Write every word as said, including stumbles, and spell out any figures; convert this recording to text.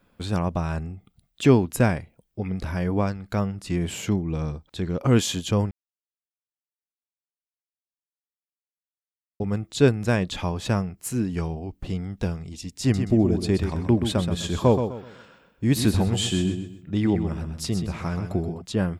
我是小老板。就在我们台湾刚结束了这个二十周年，我们正在朝向自由、平等以及进步的这条路上的时候，与此同时，离我们很近的韩国竟然